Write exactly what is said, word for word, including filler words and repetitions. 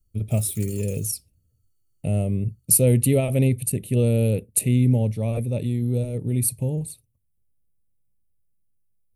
the past few years. Um, so do you have any particular team or driver that you uh, really support?